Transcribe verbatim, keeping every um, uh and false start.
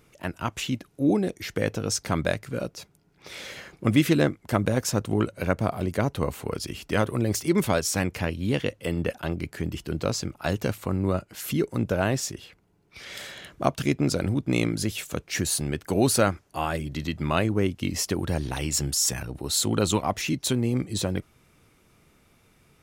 ein Abschied ohne späteres Comeback wird? Und wie viele Comebacks hat wohl Rapper Alligator vor sich? Der hat unlängst ebenfalls sein Karriereende angekündigt und das im Alter von nur vierunddreißig. Abtreten, seinen Hut nehmen, sich vertschüssen mit großer I did it my way Geste oder leisem Servus. So oder so Abschied zu nehmen ist eine